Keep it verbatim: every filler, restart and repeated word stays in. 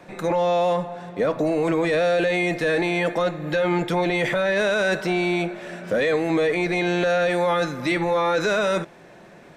يقول يا ليتني قدمت لحياتي فيومئذ لا يعذب عذابه